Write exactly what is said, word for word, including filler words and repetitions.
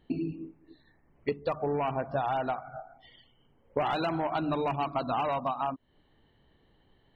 اتقوا الله تعالى واعلموا أن الله قد عرض